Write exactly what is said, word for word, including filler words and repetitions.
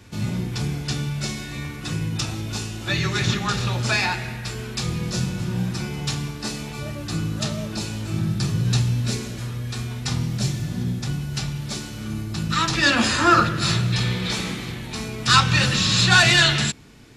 Bet you wish you weren't so fat. I've been hurt. I've been shut in.